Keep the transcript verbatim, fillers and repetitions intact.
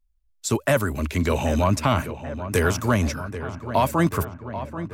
so everyone can go home on time. There's Grainger, offering